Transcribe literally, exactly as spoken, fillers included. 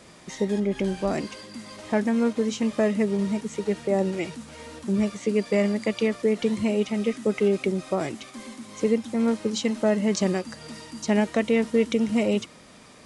Seven rating point. Third number position पर है गुम है किसी के प्यार में। गुम है किसी के प्यार में का टीआरपी रेटिंग है eight hundred forty rating point. Second number position पर है झनक। झनक का टीआरपी रेटिंग है एट